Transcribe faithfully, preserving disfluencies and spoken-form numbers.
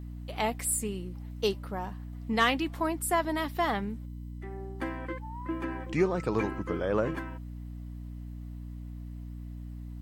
X C, Acra, ninety point seven F M. Do you like a little ukulele?